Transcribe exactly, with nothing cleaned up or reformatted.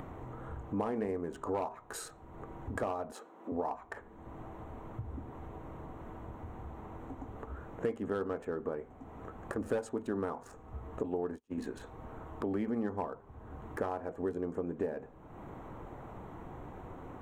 My name is Grox, God's Rock. Thank you very much, everybody. Confess with your mouth, the Lord is Jesus. Believe in your heart, God hath risen him from the dead.